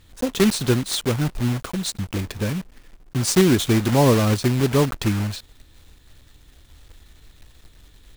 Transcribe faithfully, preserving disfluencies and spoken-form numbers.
Such incidents were happening constantly today, and seriously demoralising the dog teams.